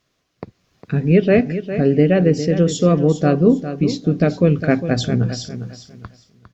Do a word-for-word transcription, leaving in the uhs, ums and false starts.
Agirrek galdera deserosoa bota du piztutako elkartasunaz.